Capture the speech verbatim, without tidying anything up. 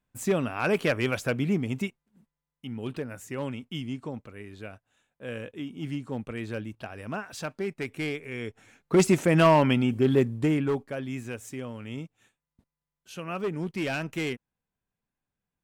nazionale che aveva stabilimenti in molte nazioni, ivi compresa, eh, ivi compresa l'Italia. Ma sapete che eh, questi fenomeni delle delocalizzazioni sono avvenuti anche